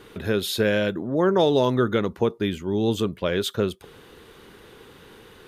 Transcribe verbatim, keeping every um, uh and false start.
has said, we're no longer going to put these rules in place because